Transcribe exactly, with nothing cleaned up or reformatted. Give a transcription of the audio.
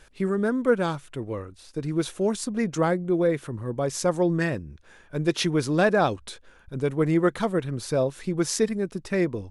He remembered afterwards that he was forcibly dragged away from her by several men, and that she was led out, and that when he recovered himself he was sitting at the table,